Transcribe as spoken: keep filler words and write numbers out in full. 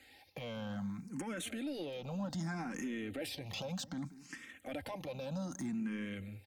øh, hvor jeg spillede nogle af de her øh, Ratchet and Clank-spil. Og der kom blandt andet en, øh,